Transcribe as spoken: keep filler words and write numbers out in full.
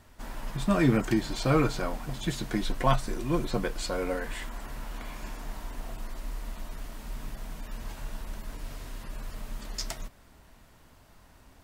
It's not even a piece of solar cell, it's just a piece of plastic that looks a bit solarish.